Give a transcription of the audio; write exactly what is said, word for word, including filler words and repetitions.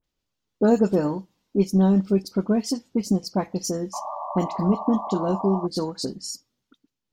Burgerville is known for its progressive business practices and commitment to local resources.